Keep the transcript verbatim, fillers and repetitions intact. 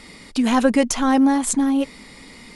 Do you have a good time last night?